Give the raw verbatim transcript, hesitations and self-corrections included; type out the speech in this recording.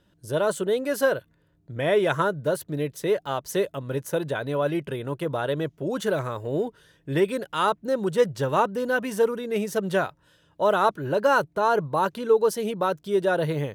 ज़रा सुनेंगे सर, मैं यहाँ दस मिनट से आपसे अमृतसर जाने वाली ट्रेनों के बारे में पूछ रहा हूँ, लेकिन आपने मुझे जवाब देना भी ज़रूरी नहीं समझा और आप लगातार बाकी लोगों से ही बात किए जा रहे हैं।